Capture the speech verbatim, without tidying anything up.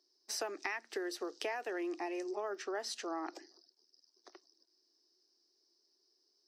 Some actors were gathering at a large restaurant.